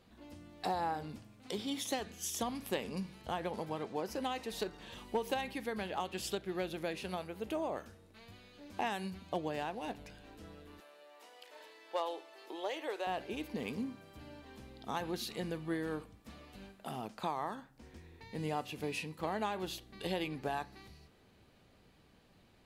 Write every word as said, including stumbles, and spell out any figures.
And he said something, I don't know what it was, and I just said, well, thank you very much, I'll just slip your reservation under the door. And away I went. Well, later that evening, I was in the rear uh, car, in the observation car, and I was heading back